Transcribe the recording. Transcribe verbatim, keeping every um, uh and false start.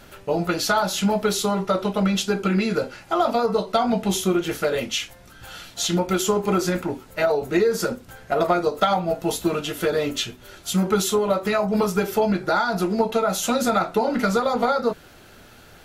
Vamos pensar, se uma pessoa está totalmente deprimida, ela vai adotar uma postura diferente. Se uma pessoa, por exemplo, é obesa, ela vai adotar uma postura diferente. Se uma pessoa ela tem algumas deformidades, algumas alterações anatômicas, ela vai adotar